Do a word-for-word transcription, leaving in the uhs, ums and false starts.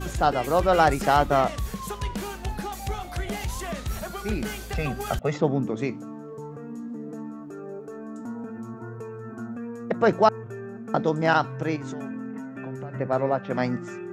È stata proprio la risata. Sì, sì, a questo punto sì. E poi quando mi ha preso con tante parolacce, ma in